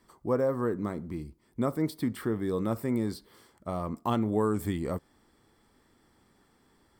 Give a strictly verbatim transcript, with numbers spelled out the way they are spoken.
whatever it might be. Nothing's too trivial. Nothing is um, unworthy of